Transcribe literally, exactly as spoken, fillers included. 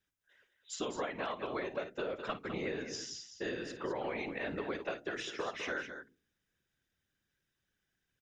So right now, the way that the company is is growing and the way that they're structured,